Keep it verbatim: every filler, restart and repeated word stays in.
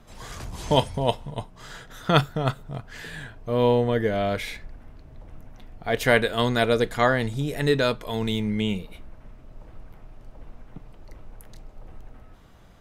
Oh my gosh. I tried to own that other car and he ended up owning me.